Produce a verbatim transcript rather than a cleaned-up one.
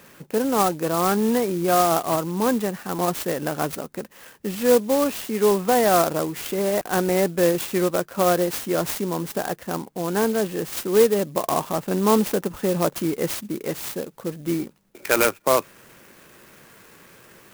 کرنا گران یا آرمانجن حماس لغزا کرد. جبو شیروویا روشه امه به شیرووکار سیاسی مامسته اکرم اونن را جسوید با آخافن مامسته بخیر هاتی اس بی اس کردی. کل اسپاس.